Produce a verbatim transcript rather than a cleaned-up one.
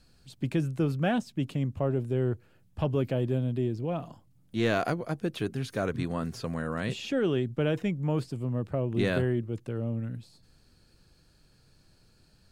because those masks became part of their public identity as well. Yeah, I, I bet you there's got to be one somewhere, right? Surely, but I think most of them are probably yeah. buried with their owners.